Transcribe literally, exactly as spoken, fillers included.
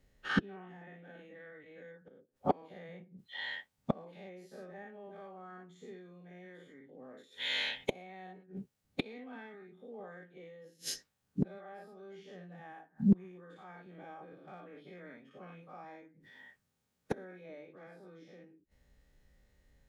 No, I have none there either. Okay. Okay, so then we'll go on to mayor's report. And in my report is the resolution that we were talking about in the public hearing, twenty-five thirty-eight resolution